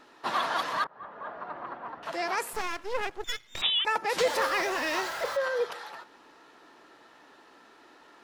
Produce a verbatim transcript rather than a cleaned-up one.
तेरा शादी है पे बिठाए हैं।